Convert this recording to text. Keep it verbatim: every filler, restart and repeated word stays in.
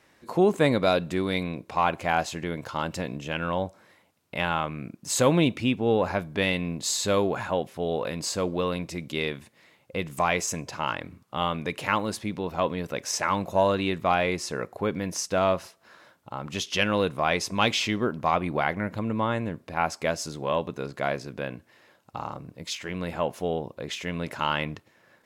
The cool thing about doing podcasts or doing content in general, um, so many people have been so helpful and so willing to give advice and time. Um, the countless people have helped me with like sound quality advice or equipment stuff, um, just general advice. Mike Schubert and Bobby Wagner come to mind. They're past guests as well, but those guys have been um, extremely helpful, extremely kind.